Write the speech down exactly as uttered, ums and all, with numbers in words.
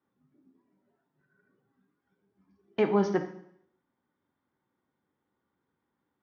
It was the